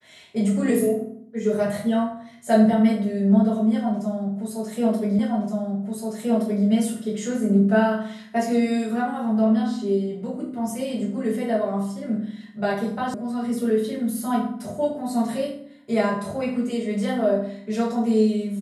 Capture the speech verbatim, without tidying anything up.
Et du coup, le fait OK. que je rate rien, ça me permet de m'endormir en étant «concentrée» entre guillemets en étant «concentrée» entre guillemets sur quelque chose et ne pas parce que vraiment avant de dormir, j'ai beaucoup de pensées et du coup, le fait d'avoir un film, bah, quelque part, je me concentrer sur le film sans être trop concentrée et à trop écouter. Je veux dire, heu, j'entends des